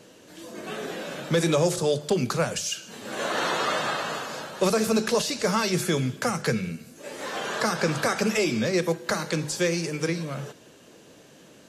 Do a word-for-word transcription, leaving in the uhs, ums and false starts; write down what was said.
Met in de hoofdrol Tom Cruise. Of wat dacht je van de klassieke haaienfilm Kaken? Kaken, Kaken één, hè? Je hebt ook Kaken twee en drie, maar...